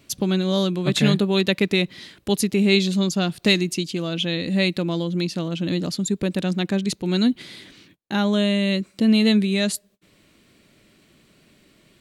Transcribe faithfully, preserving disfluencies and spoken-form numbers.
spomenula, lebo väčšinou okay. to boli také tie pocity, hej, že som sa vtedy cítila, že hej, to malo zmysel a že nevedela som si úplne teraz na každý spomenúť. Ale ten jeden výjazd